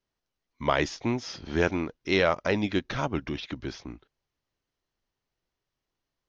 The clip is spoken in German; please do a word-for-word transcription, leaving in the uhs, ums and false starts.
Meistens werden eher einige Kabel durchgebissen.